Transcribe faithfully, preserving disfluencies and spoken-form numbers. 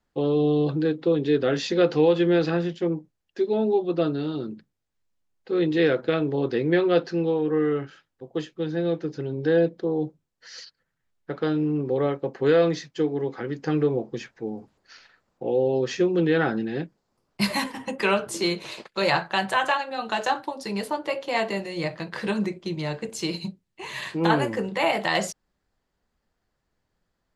어, 근데 또 이제 날씨가 더워지면 사실 좀 뜨거운 거보다는 또 이제 약간 뭐 냉면 같은 거를 먹고 싶은 생각도 드는데 또 약간 뭐랄까 보양식 쪽으로 갈비탕도 먹고 싶고 어, 쉬운 문제는 아니네. 그렇지. 그거 약간 짜장면과 짬뽕 중에 선택해야 되는 약간 그런 느낌이야. 그치? 나는 음, 근데 날씨